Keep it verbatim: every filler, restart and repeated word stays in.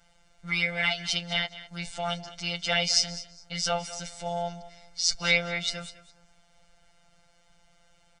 Rearranging that, we find that the adjacent is of the form square root of